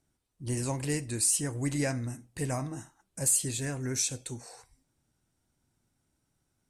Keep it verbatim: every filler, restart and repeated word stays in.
Les Anglais de Sir William Pelham assiégèrent le château.